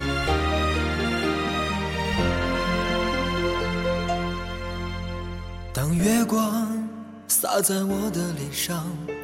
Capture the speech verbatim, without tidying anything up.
当月光洒在我的脸上，